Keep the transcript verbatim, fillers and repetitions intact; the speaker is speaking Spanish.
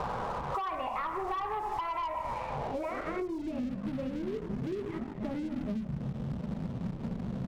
Cole ha jugado para la a nivel juvenil y absoluto.